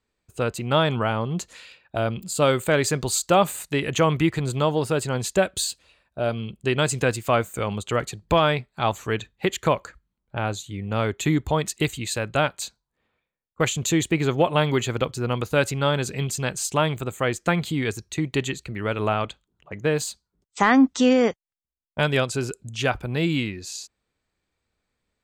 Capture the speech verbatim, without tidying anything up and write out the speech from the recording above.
thirty-nine round. Um, so fairly simple stuff. The uh, John Buchan's novel, thirty-nine Steps. Um, the nineteen thirty-five film was directed by Alfred Hitchcock. As you know, two points if you said that. Question two, speakers of what language have adopted the number thirty-nine as internet slang for the phrase thank you, as the two digits can be read aloud like this? Thank you. And the answer is Japanese.